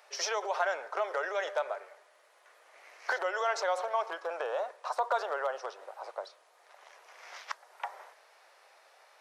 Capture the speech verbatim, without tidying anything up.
주시려고 하는 그런 면류관이 있단 말이에요. 그 면류관을 제가 설명드릴 텐데 다섯 가지 면류관이 주어집니다. 다섯 가지.